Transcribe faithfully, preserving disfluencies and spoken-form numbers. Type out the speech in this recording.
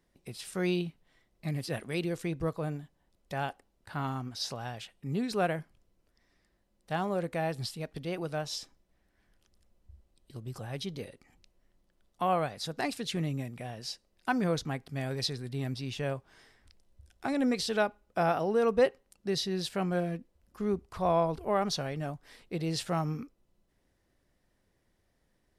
It's free, and it's at radiofreebrooklyn.com slash newsletter. Download it, guys, and stay up to date with us. You'll be glad you did. All right, so thanks for tuning in, guys. I'm your host, Mike DeMeo. This is the D M Z Show. I'm going to mix it up uh, a little bit. This is from a group called, or I'm sorry, no, it is from